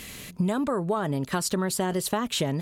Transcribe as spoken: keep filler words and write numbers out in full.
Number one in customer satisfaction,